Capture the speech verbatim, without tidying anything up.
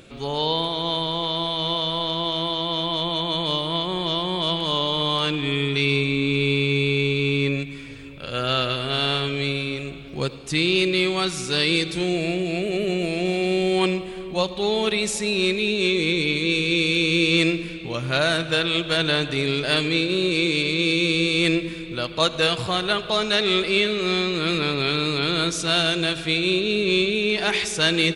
ضالين آمين. والتين والزيتون وطور سينين وهذا البلد الأمين لقد خلقنا الإنسان في أحسن